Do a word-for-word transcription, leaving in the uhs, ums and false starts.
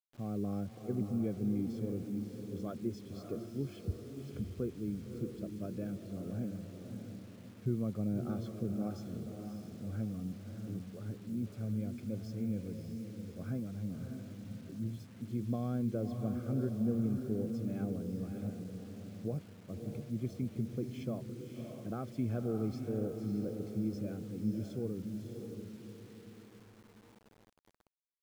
high life, everything you ever knew sort of was like this, just gets whoosh, just completely flips upside down. Because like, well, hang on, who am I going to ask for advice from? Well, hang on, you tell me I can never see him ever again. Well, hang on, hang on. You just, your mind does one hundred million thoughts an hour, and you're like, what? Like you're just in complete shock. And after you have all these thoughts and you let the tears out, that you just sort of